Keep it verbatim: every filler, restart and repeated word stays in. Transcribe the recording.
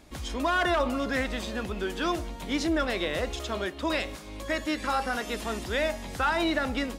주말에 업로드해주시는 분들 중 이십 명에게 추첨을 통해 패티 타와타나키 선수의 사인이 담긴